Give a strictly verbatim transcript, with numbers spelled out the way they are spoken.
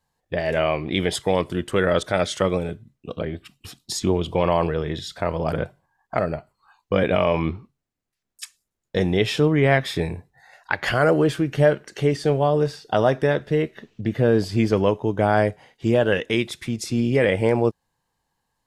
that um, even scrolling through Twitter, I was kind of struggling to like see what was going on. Really, it's just kind of a lot of, I don't know. But um, initial reaction, I kind of wish we kept Cason Wallace. I like that pick because he's a local guy. He had a H P T, he had a Hamilton